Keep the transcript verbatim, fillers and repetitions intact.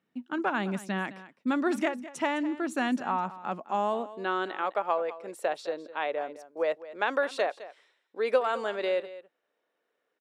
on buying a snack. Members get ten percent off of all non-alcoholic concession items with membership. Regal Unlimited.